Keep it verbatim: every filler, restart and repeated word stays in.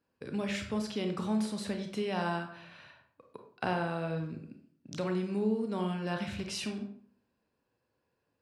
Moi, je pense qu'il y a une grande sensualité à, à- dans les mots, dans la réflexion.